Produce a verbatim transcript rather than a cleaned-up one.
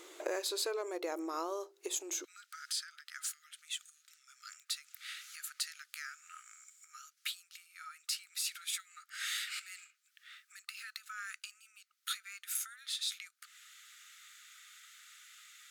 Altså selvom at jeg er meget, jeg synes umiddelbart selv, at jeg er forholdsvis åben med mange ting. Jeg fortæller gerne om meget pinlige og intime situationer. Men, men det her, det var inde i mit private følelsesliv.